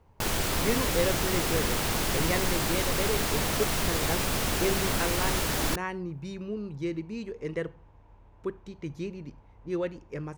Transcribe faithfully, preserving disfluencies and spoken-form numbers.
biru ɗereftere jeeɗo e ñande jeeɗiɗere e pottal ngal ɓerni Allah naanni bi mum jeeɗiɓijo e nder pottite jeeɗiɗi ɗi waɗi e